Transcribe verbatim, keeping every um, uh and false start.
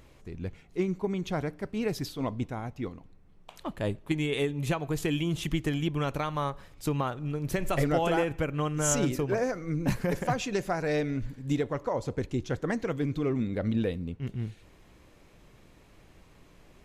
stelle e incominciare a capire se sono abitati o no. Ok, quindi eh, diciamo questo è l'incipit del libro, una trama insomma n- senza è spoiler tra... per non sì, insomma... è, è facile fare dire qualcosa perché certamente è un'avventura lunga, millenni. Mm-mm.